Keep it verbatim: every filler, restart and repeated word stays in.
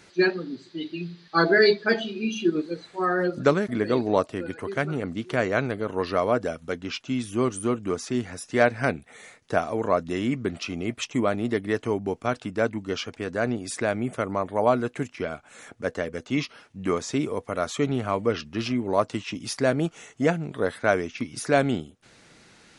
دەڵێک لەگەڵ وڵاتە یەکگرتووەکانی ئەمریکا یان لەگەڵ ڕۆژاوادا بەگشتی زۆر زۆر دۆسەی هەستیار هەن تا ئەو ڕادەیەی بنچینەی پشتیوانی دەگرێتەوە بۆ پارتی داد و گەشەپێدانی ئیسلامی فەرمانڕەوا لە تورکیا، بە تایبەتیش دۆسەی ئۆپەراسیۆنی هاوبەش دژی وڵاتێکی ئیسلامی یان ڕێکخراوێکی ئیسلامی.